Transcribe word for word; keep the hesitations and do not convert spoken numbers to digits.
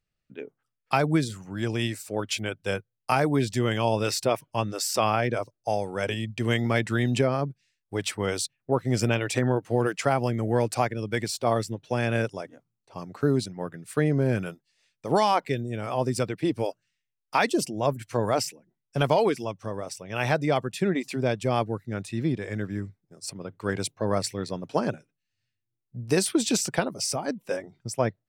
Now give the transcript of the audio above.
to do. I was really fortunate that I was doing all this stuff on the side of already doing my dream job, which was working as an entertainment reporter, traveling the world, talking to the biggest stars on the planet, like yeah. Tom Cruise and Morgan Freeman and The Rock and, you know, all these other people. I just loved pro wrestling. And I've always loved pro wrestling. And I had the opportunity through that job working on T V to interview you know, some of the greatest pro wrestlers on the planet. This was just a kind of a side thing. It's like,